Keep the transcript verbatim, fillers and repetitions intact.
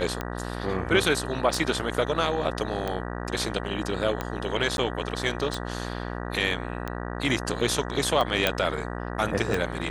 eso. Uh-huh. Pero eso es un vasito, se mezcla con agua, tomo trescientos mililitros de agua junto con eso, o cuatrocientos, eh, y listo, eso, eso a media tarde, antes de la merienda.